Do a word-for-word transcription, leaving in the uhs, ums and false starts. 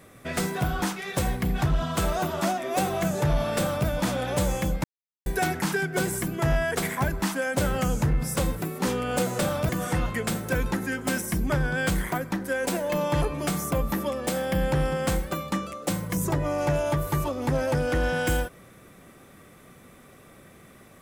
تكتب اسمك حتى انا مصفى، قمت اكتب اسمك حتى انا مصفى صفى.